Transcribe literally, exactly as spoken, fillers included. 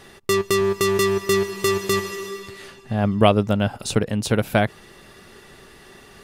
um, rather than a, a sort of insert effect.